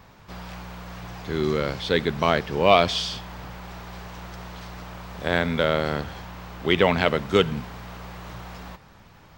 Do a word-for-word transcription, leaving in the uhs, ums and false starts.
to uh, say goodbye to us. And uh, we don't have a good